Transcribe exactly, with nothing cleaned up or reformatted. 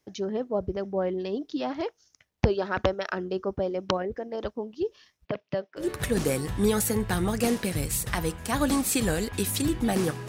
जो है वो अभी तक बॉईल नहीं किया है, तो यहाँ पे मैं अंडे को पहले बॉईल करने रखूँगी। तब तक Claudel, mis en scène par Morgane Pérez avec Caroline Silol et Philippe Magnan.